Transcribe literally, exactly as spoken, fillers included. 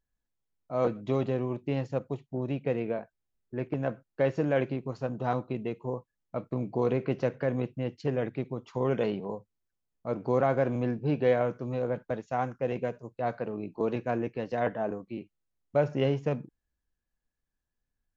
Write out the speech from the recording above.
और जो जरूरतें हैं सब कुछ पूरी करेगा। लेकिन अब कैसे लड़की को समझाऊं कि देखो, अब तुम गोरे के चक्कर में इतने अच्छे लड़के को छोड़ रही हो, और गोरा अगर मिल भी गया और तुम्हें अगर परेशान करेगा तो क्या करोगी? गोरे का लेके अचार डालोगी? बस यही सब।